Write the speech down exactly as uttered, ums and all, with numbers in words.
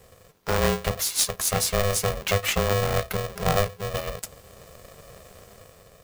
Early Dempsey's successor is the Egyptian-American Blythe Knight.